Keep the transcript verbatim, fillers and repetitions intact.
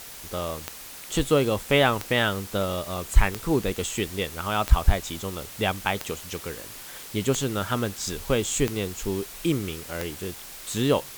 的去做一个非常非常的呃残酷的一个训练，然后要淘汰其中的两百九十九个人，也就是呢，他们只会训练出一名而已，就是只有